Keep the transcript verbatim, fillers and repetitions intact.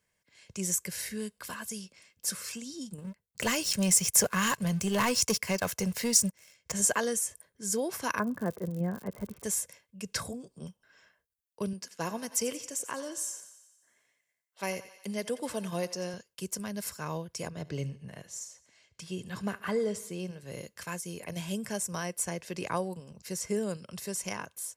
Dieses Gefühl, quasi zu fliegen, gleichmäßig zu atmen, die Leichtigkeit auf den Füßen, das ist alles so verankert in mir, als hätte ich das getrunken. Und warum erzähle ich das alles? Weil in der Doku von heute geht es um eine Frau, die am Erblinden ist, die nochmal alles sehen will, quasi eine Henkersmahlzeit für die Augen, fürs Hirn und fürs Herz.